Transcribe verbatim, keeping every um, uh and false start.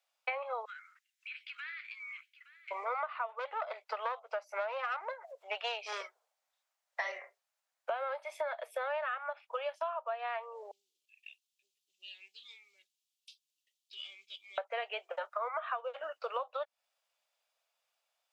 يعني هو بيحكي بقى ان ان هم حولوا الطلاب بتوع الثانويه عامه لجيش. ايوه فاهمه انت الثانويه العامه في كوريا صعبه يعني وعندهم موتره جدا، فهم حولوا الطلاب دول